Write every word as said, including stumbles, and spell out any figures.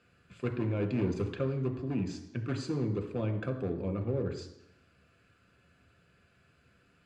Flipping ideas of telling the police and pursuing the flying couple on a horse.